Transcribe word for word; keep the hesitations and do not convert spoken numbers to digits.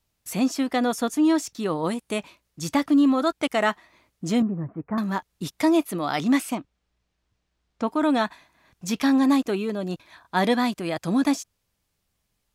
専修科の卒業式を終えて自宅に戻ってから準備の時間はいっかげつもありません。ところが時間がないというのにアルバイトや友達